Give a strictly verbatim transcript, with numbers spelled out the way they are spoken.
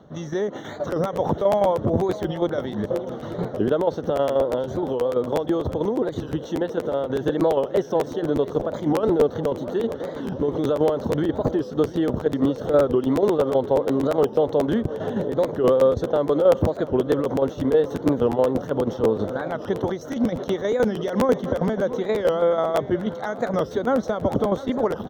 disait, très important pour vous aussi au niveau de la ville. Évidemment, c'est un, un jour euh, grandiose pour nous. La Chimay, c'est un des éléments essentiels de notre patrimoine, de notre identité. Donc nous avons introduit et porté ce dossier auprès du ministre d'Olimont. Nous avons, nous avons été entendus. Et donc euh, c'est un bonheur. Je pense que pour le développement de Chimay, c'est une, vraiment une très bonne chose. Un attrait touristique, mais qui rayonne également et qui permet d'attirer euh, un public international. C'est important aussi pour le,